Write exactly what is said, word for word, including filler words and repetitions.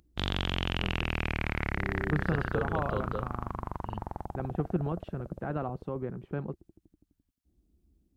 بص انا حوار البطات الصراحه ده. لما لما شفت الماتش انا كنت قاعد على اعصابي، انا مش فاهم اصلا.